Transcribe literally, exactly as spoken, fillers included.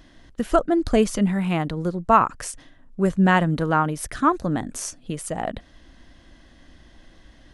The footman placed in her hand a little box, "With Madame Delaunay's compliments," he said.